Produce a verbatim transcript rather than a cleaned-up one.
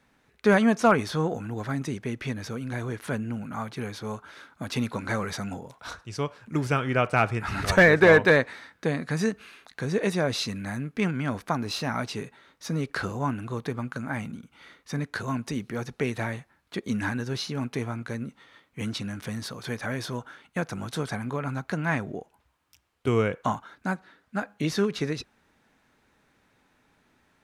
对啊，因为照理说，我们如果发现自己被骗的时候，应该会愤怒，然后接着说：“啊，请你滚开我的生活。”你说路上遇到诈骗集团，对对对对，可是可是 H L 显然并没有放得下，而且甚至渴望能够对方更爱你，甚至渴望自己不要是备胎，就隐含的都希望对方跟原情人分手，所以才会说要怎么做才能够让他更爱我。对哦，那那于是其实。